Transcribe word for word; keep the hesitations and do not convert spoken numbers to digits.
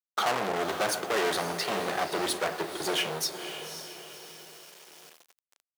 Commonly the best players on the team at their respective positions.